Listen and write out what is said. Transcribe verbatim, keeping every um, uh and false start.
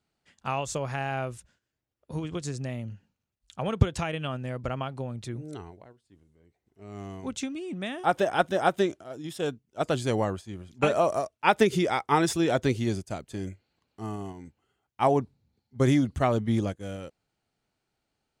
I also have who? What's his name? I want to put a tight end on there, but I'm not going to. No, wide receiver big. Um, what you mean, man? I think I think I think uh, you said I thought you said wide receivers, but I, uh, uh, I think he I, honestly I think he is a top ten. Um, I would, but he would probably be like a